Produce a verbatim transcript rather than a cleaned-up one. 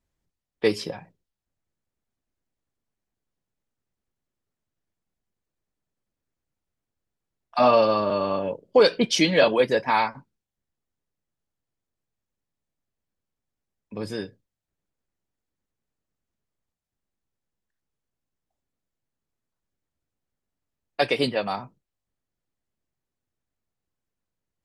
背起来。呃，会有一群人围着他，不是，要给 hint 吗？